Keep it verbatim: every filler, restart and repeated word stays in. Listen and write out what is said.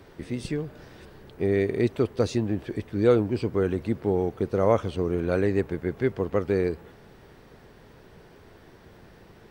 Edificio. Eh, esto está siendo estudiado incluso por el equipo que trabaja sobre la ley de P P P por parte de